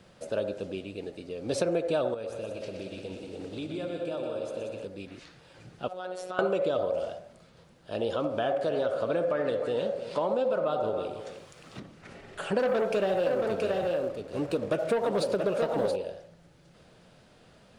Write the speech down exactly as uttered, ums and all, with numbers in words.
इस तरह की तब्दीली के नतीजे में। मिस्र में क्या हुआ इस तरह की तब्दीली के नतीजे में, लीबिया में क्या हुआ इस तरह की तब्दीली, अफगानिस्तान में क्या हो रहा है। यानी हम बैठकर यहाँ खबरें पढ़ लेते हैं, कौमें बर्बाद हो गई, खंडर बन के रह गए बन के रह गए उनके उनके बच्चों का मुस्तकबिल खत्म हो गया है।